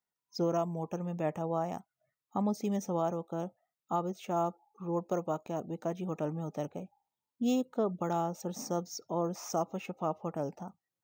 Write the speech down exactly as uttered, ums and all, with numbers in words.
ज़ोरा motor में बैठा हुआ आया। हम उसी में सवार होकर आबिद शाह रोड पर वाक़या बिकाजी होटल में उतर गए। ये एक बड़ा सरसब्ज और साफ शफाफ होटल था।